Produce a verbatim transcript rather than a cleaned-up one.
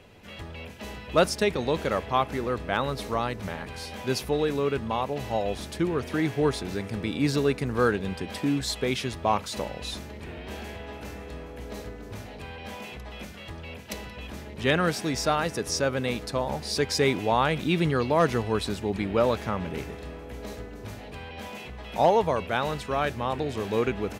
Let's take a look at our popular Balance Ride Max. This fully loaded model hauls two or three horses and can be easily converted into two spacious box stalls. Generously sized at seven eight tall, six eight wide, even your larger horses will be well accommodated. All of our Balance Ride models are loaded with